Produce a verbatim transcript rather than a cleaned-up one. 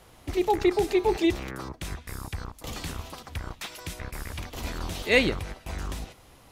Clip, on clip, on clip, on clip. Hey.